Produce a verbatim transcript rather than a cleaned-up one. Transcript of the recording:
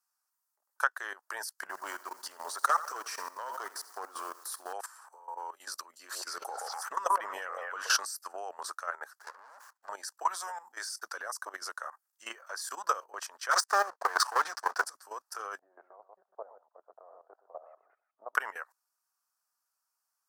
Как и, в принципе, любые другие музыканты, очень много используют слов из других языков. Ну, например, большинство музыкальных терминов мы используем из итальянского языка. И отсюда очень часто происходит вот этот вот... Например,